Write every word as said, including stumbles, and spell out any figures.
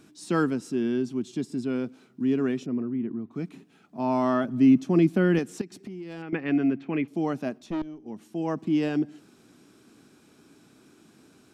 services, which just as a reiteration, I'm going to read it real quick, are the twenty-third at six p.m. and then the twenty-fourth at two or four p.m.